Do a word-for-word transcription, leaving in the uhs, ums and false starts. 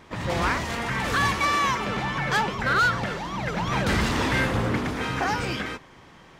Four. Oh no! Oh no! Hey!